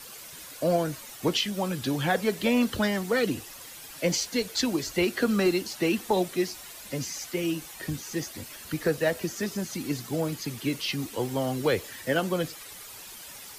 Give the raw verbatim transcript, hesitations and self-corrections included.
on what you want to do. Have your game plan ready and stick to it. Stay committed, stay focused, and stay consistent, because that consistency is going to get you a long way. And I'm going to